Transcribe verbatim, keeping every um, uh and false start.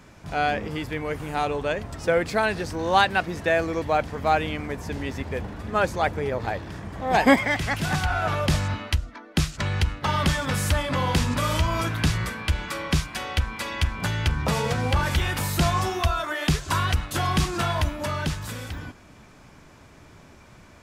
Uh, he's been working hard all day, so we're trying to just lighten up his day a little by providing him with some music that most likely he'll hate. All right.